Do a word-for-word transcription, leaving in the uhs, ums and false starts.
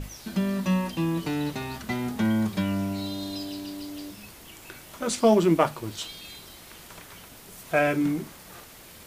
That's forwards and backwards. Um,